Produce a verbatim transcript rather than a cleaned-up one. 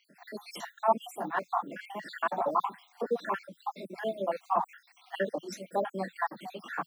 ก็ไม่สามารถตอบได้นะคะแต่ว่าผู้ค้าเขาไม่ได้เลยพอแล้วผมจริงๆก็ดำเนินการให้ค่ะ